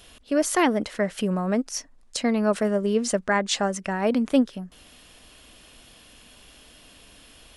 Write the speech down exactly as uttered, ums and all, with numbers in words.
He was silent for a few moments, turning over the leaves of Bradshaw's guide and thinking.